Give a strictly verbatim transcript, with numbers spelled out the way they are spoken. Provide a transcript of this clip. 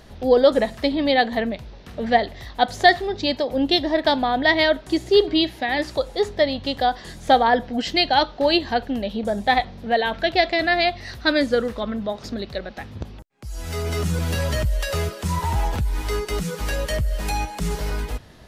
वो लोग रखते हैं मेरा घर में। वेल well, अब सचमुच ये तो उनके घर का मामला है और किसी भी फैंस को इस तरीके का सवाल पूछने का कोई हक नहीं बनता है। वेल well, आपका क्या कहना है हमें ज़रूर कमेंट बॉक्स में लिखकर बताएं।